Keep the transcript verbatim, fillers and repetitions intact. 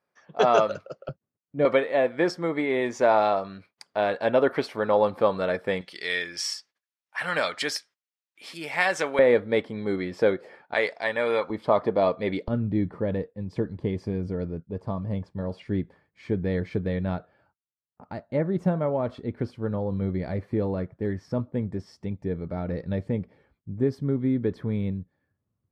Um, no, but uh, this movie is um, uh, another Christopher Nolan film that I think is, I don't know, just he has a way of making movies. So I, I know that we've talked about maybe undue credit in certain cases, or the, the Tom Hanks, Meryl Streep, should they or should they not. I, every time I watch a Christopher Nolan movie, I feel like there's something distinctive about it. And I think this movie, between